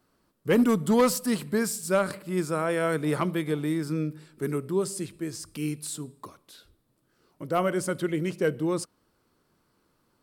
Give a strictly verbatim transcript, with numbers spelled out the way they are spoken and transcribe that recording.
Wenn du durstig bist, sagt Jesaja, haben wir gelesen, wenn du durstig bist, geh zu Gott. Und damit ist natürlich nicht der Durst